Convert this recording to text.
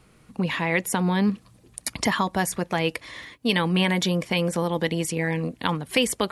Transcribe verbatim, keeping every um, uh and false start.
We hired someone to help us with, like, you know, managing things a little bit easier and on the Facebook